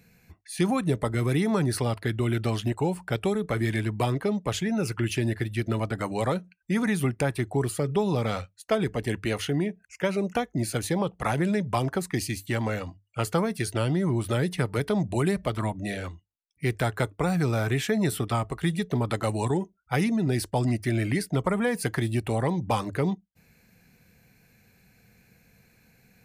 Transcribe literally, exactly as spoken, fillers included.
Сегодня поговорим о несладкой доле должников, которые поверили банкам, пошли на заключение кредитного договора и в результате курса доллара стали потерпевшими, скажем так, не совсем от правильной банковской системы. Оставайтесь с нами, вы узнаете об этом более подробнее. Итак, как правило, решение суда по кредитному договору, а именно исполнительный лист, направляется кредиторам, банкам,